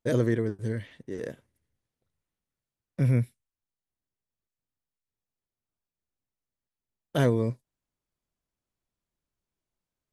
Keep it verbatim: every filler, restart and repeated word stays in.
The elevator with her. Yeah. Hmm. I will.